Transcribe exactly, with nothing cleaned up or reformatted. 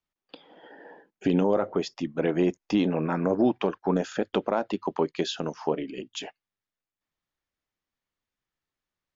Finora questi brevetti non hanno avuto alcun effetto pratico poiché sono fuori legge.